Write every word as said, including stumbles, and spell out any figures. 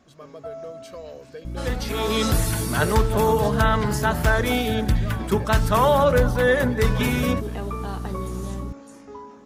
من و تو هم سفریم تو قطار زندگی.